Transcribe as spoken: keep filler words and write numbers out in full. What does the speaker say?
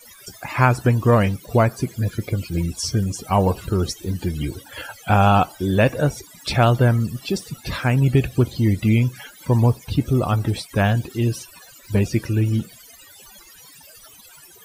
has been growing quite significantly since our first interview. Uh, let us tell them just a tiny bit what you're doing. From what people understand is basically